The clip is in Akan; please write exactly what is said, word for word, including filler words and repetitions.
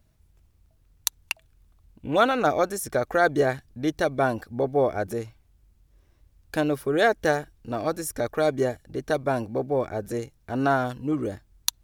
Nwana na ɔde sikakorabea Data Bank bɔbɔɔ adze. Kano Foriata na ɔde sikakorabea Data Bank bɔbɔɔ adze anaa no wura.